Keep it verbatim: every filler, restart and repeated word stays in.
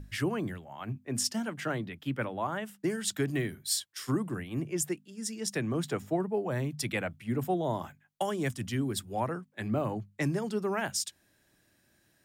enjoying your lawn instead of trying to keep it alive? There's good news. TruGreen is the easiest and most affordable way to get a beautiful lawn. All you have to do is water and mow, and they'll do the rest.